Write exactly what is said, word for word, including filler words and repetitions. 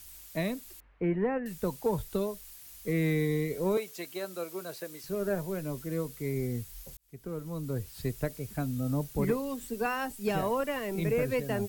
¿eh? El alto costo. Eh, hoy chequeando algunas emisoras, bueno, creo que, que todo el mundo se está quejando, ¿no? Por luz, gas y o sea, ahora en breve también